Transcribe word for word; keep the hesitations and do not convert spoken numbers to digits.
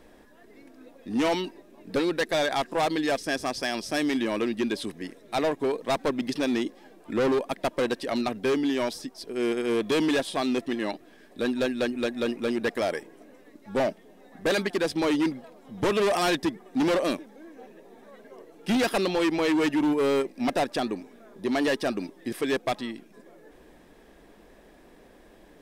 ñoom dañu déclaré à trois milliards cinq cent cinquante cinq millions la ñu jënde suuf bi alors que rapport bi gis nañ ni loolu ak tappale da ci am ndax deux millions six deux milliards soixante neuf millions lañ lañ lañ lañ la ñu déclaré bon beneen bi ci des mooy ñun bordereau analytique numéro un kii nga xam ne mooy mooy wayjuru Matar Thiandoum di Mandiaye Thiandoum il faisait partie